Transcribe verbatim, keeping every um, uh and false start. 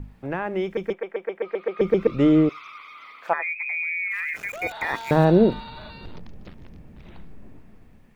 หน้านี้ก็ดีนั้น